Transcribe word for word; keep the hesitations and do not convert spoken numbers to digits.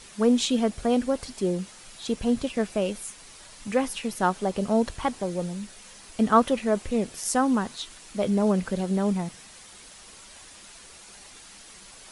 When she had planned what to do, she painted her face, dressed herself like an old peddler woman, and altered her appearance so much that no one could have known her.